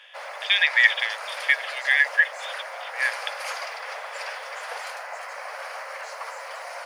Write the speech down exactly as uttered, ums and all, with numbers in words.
Including these two, see the foregoing brief multiples at the end.